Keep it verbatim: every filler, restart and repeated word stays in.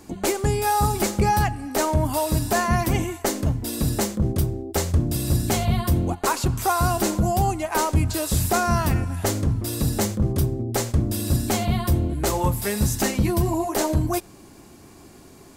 Give me all you got and don't hold it back. Yeah. Well, I should probably warn you, I'll be just fine. Yeah. No offense to you, don't wait.